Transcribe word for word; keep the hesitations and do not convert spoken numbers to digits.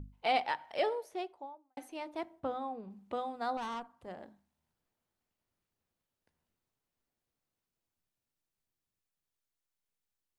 É, eu não sei como, mas tem até pão, pão na lata.